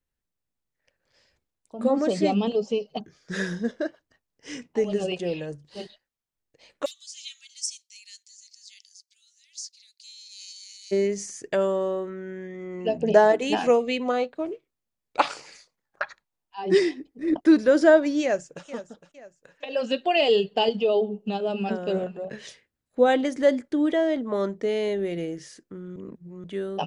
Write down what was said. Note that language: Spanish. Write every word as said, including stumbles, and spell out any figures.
¿Cómo ¿Cómo se se... llaman los hijos? Ah, de bueno, los dije. Jonas? Pues, ¿Cómo se llaman los integrantes de los Jonas Brothers? Creo que es la um, Daddy, principal. Robbie, Michael. Ay, Tú lo sabías. me lo sé por el tal Joe, nada más, pero Ah, no. ¿cuál es la altura del monte Everest? Mm, yo